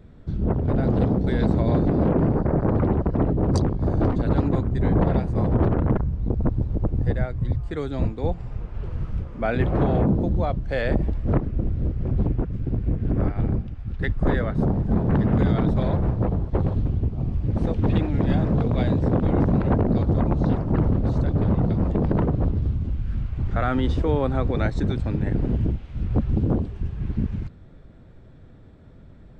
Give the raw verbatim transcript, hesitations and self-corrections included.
바닷경구에서 자전거 길을 따라서 대략 일 킬로미터 정도 말리포 포구 앞에 아, 데크에 왔습니다. 데크에 와서 서핑을 위한 요가 연습을 오늘부터 조금씩 시작해볼까 합니다. 바람이 시원하고 날씨도 좋네요.